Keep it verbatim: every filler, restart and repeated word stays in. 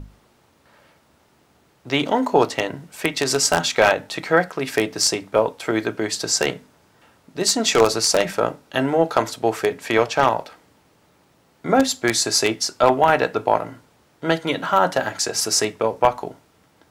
The Encore ten features a sash guide to correctly feed the seatbelt through the booster seat. This ensures a safer and more comfortable fit for your child. Most booster seats are wide at the bottom, making it hard to access the seatbelt buckle.